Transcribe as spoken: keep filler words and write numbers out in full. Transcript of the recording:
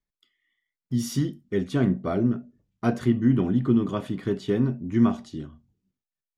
Ici, elle tient une palme, attribut dans l'iconographie chrétienne du martyre.